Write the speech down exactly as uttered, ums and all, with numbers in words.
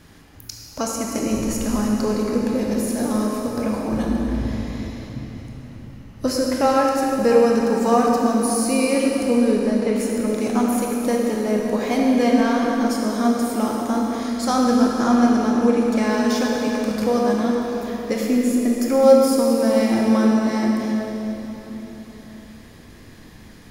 patienten inte ska ha en dålig upplevelse av operationen. Och såklart, beroende på vart man syr på huden, till exempel om det är ansiktet eller på händerna, alltså handflatan, så använder man, använder man olika tjocklek på trådarna. Det finns en tråd som man